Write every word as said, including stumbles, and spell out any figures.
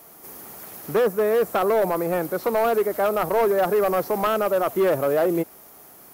desde esa loma, mi gente. Eso no es de que cae un arroyo ahí arriba, no, eso mana de la tierra, de ahí mismo.